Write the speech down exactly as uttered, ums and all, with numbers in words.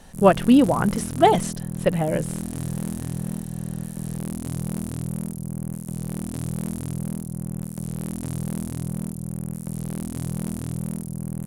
What we want is west, said Harris.